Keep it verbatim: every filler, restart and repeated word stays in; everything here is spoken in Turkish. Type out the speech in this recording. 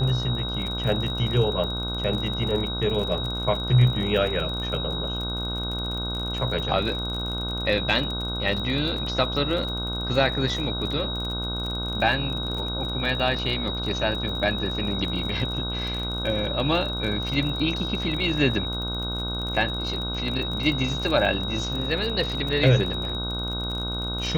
kendisindeki kendi dili olan, kendi dinamikleri olan farklı bir dünya yaratmış adamlar. Çok acayip. Abi e, ben yani Dune'u kitapları kız arkadaşım okudu. Ben okumaya daha şeyim yok, cesaretim yok. Ben de senin gibiyim yani. e, ama e, film ilk iki filmi izledim. Ben şimdi filmde bir de dizisi var herhalde. Dizisini izlemedim de filmleri evet. izledim ben. Şu